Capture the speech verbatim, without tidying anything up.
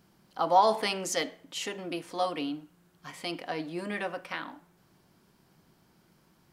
Of all things that shouldn't be floating, I think a unit of account